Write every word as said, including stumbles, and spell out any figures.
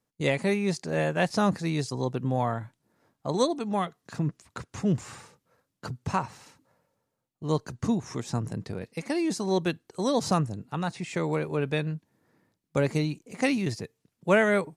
Yeah, I could have used uh, that song. Could have used a little bit more, a little bit more kapoof, kapuff, a little kapoof or something to it. It could have used a little bit, a little something. I'm not too sure what it would have been, but it could it could have used it. Whatever